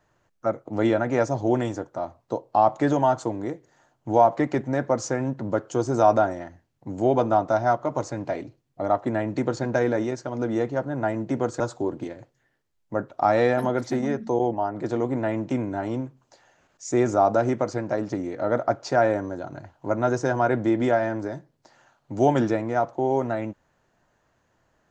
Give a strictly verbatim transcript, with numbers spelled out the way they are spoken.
पर वही है ना कि ऐसा हो नहीं सकता। तो आपके जो मार्क्स होंगे वो आपके कितने परसेंट बच्चों से ज्यादा आए हैं वो बताता है आपका परसेंटाइल। अगर आपकी नाइन्टी परसेंटाइल आई है इसका मतलब ये है कि आपने नाइन्टी परसेंट स्कोर किया है। बट आई आई एम अगर अच्छा। चाहिए तो मान के चलो कि नाइन्टी नाइन से ज्यादा ही परसेंटाइल चाहिए अगर अच्छे आई आई एम में जाना है। वरना जैसे हमारे बेबी आई आई एम्स हैं वो मिल जाएंगे आपको